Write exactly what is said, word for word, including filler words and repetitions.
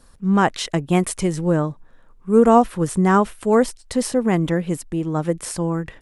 Much against his will, Rudolph was now forced to surrender his beloved sword.